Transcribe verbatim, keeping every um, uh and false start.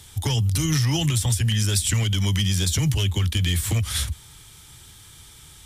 Encore deux jours de sensibilisation et de mobilisation pour récolter des fonds